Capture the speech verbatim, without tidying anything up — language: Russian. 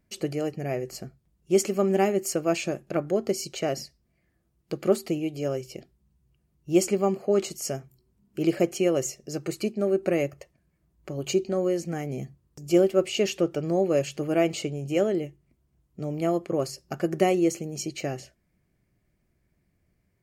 что делать нравится. Если вам нравится ваша работа сейчас, то просто ее делайте. Если вам хочется или хотелось запустить новый проект, получить новые знания, сделать вообще что-то новое, что вы раньше не делали, но у меня вопрос, а когда, если не сейчас?